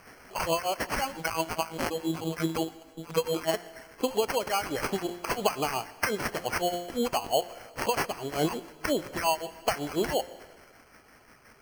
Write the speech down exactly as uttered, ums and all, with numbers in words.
中国作家也出出版了《小说孤岛》和散文《不标》等作。